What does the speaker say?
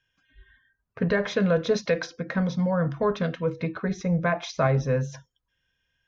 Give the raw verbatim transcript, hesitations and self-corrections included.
Production logistics becomes more important with decreasing batch sizes.